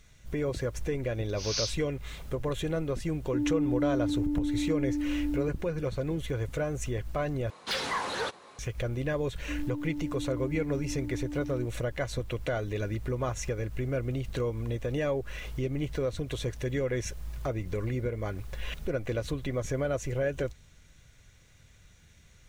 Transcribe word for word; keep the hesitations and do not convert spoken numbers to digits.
se abstengan en la votación, proporcionando así un colchón moral a sus posiciones, pero después de los anuncios de Francia, España, escandinavos, los críticos al gobierno dicen que se trata de un fracaso total de la diplomacia del primer ministro Netanyahu y el ministro de Asuntos Exteriores, Avigdor Lieberman. Durante las últimas semanas, Israel trató